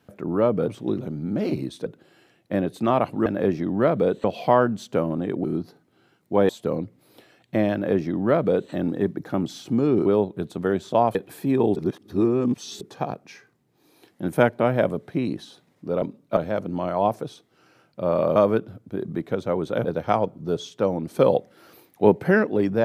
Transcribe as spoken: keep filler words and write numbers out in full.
have to rub it. Absolutely amazed. And it's not a, and as you rub it, a hard stone, it was white stone. And as you rub it and it becomes smooth, well, it's a very soft, it feels the touch. In fact, I have a piece that I'm, I have in my office uh, of it because I was at how this stone felt. Well, apparently that